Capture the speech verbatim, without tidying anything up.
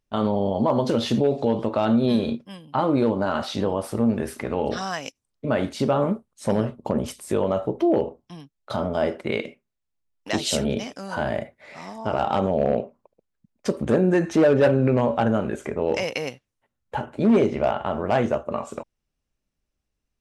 あの、まあもちろん志望校とかうん、にうん。合うような指導はするんですけど、はい。今一番そうん、の子に必要なことをうん。考えてあ、一一緒にね。緒に、うん。はい。だから、あああ、の、ちょっと全然違うジャンルのあれなんですけど、ええ、ええ。た、イメージはあのライザップなんですよ。